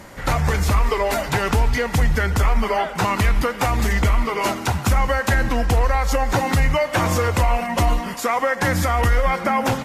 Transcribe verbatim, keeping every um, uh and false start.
Estás pensándolo, llevo tiempo intentándolo, mami estoy dando y dándolo. Sabe que tu corazón conmigo te hace bam bam, sabe que esa beba está buscando.